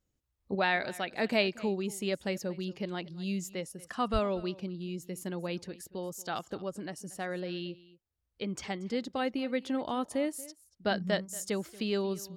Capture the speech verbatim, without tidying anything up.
where it was like, okay, cool, we see a place where we can like use this as cover, or we can use this in a way to explore stuff that wasn't necessarily intended by the original artist, but that still feels